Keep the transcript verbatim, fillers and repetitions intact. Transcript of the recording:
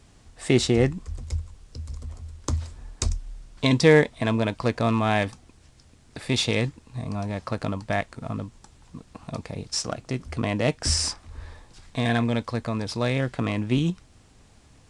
fish head, enter, and I'm gonna click on my fish head. Hang on, I gotta click on the back on the okay, it's selected, Command X, and I'm gonna click on this layer, Command V,